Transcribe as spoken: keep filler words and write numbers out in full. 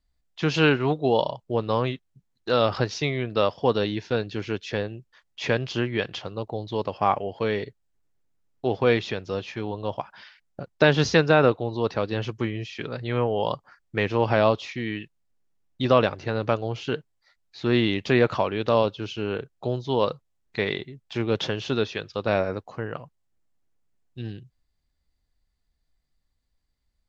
就是如果我能呃很幸运的获得一份就是全全职远程的工作的话，我会我会选择去温哥华。呃但是现在的工作条件是不允许的，因为我每周还要去一到两天的办公室，所以这也考虑到就是工作给这个城市的选择带来的困扰。嗯。